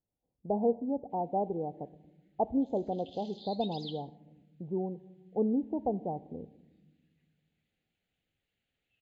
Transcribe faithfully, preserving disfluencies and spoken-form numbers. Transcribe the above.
بحیثیت آزاد ریاست اپنی سلطنت کا حصہ بنا لیا۔ جون انیس سو پنچاس میں